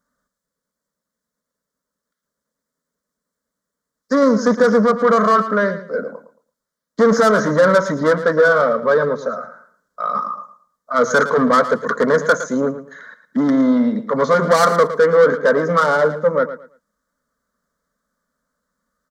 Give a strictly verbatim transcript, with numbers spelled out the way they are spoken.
Sí, sí, casi fue puro roleplay, pero quién sabe si ya en la siguiente ya vayamos a, a, a hacer combate, porque en esta sí. Y como soy Warlock, tengo el carisma alto, me